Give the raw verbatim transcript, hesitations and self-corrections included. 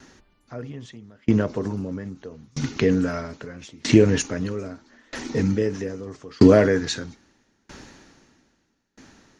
¿Alguien se imagina por un momento que en la transición española, en vez de Adolfo Suárez de San